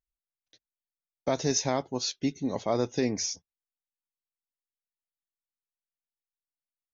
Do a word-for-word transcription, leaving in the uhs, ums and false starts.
But his heart was speaking of other things.